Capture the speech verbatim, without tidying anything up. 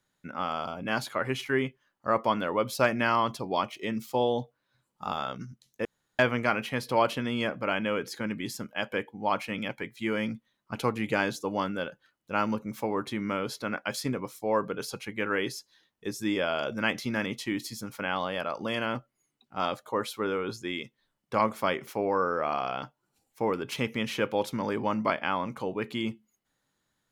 uh, NASCAR history are up on their website now to watch in full. Um, I haven't gotten a chance to watch any yet, but I know it's going to be some epic watching, epic viewing. I told you guys the one that, that I'm looking forward to most, and I've seen it before, but it's such a good race, is the uh, the nineteen ninety-two season finale at Atlanta. Uh, of course, where there was the dogfight for uh, for the championship, ultimately won by Alan Kulwicki.